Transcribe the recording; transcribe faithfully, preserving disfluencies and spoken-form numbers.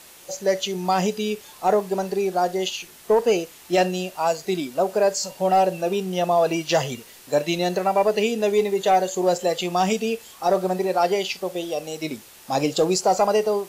असल्याची माहिती आरोग्य मंत्री राजेश टोपे यांनी आज दिली। लवकरच होणार नवीन नियमावली जाहीर। गर्दी नियंत्रणाबाबतही नवीन विचार सुरू असल्याची माहिती आरोग्य मंत्री राजेश टोपे यांनी दिली। मागील चोवीस तासामध्ये तो